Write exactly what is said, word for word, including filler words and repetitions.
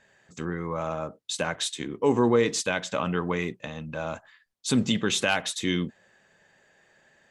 through uh, stacks to overweight, stacks to underweight, and uh, some deeper stacks to